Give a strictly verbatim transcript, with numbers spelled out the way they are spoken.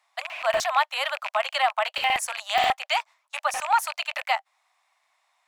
வருஷமா தேர்வுக்கு படிக்கிறேன் படிக்கிறேன்னு சொல்லி ஏமாத்திட்டு இப்ப சும்மா சுத்திக்கிட்டு இருக்க.